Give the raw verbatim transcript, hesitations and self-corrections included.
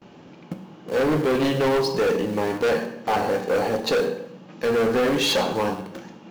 Everybody knows that in my bag I have a hatchet, and a very sharp one.